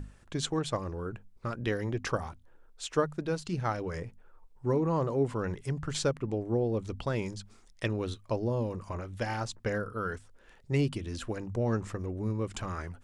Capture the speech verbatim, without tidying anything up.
His horse onward, not daring to trot, struck the dusty highway, rode on over an imperceptible roll of the plains, and was alone on a vast bare earth, naked as when born from the womb of time,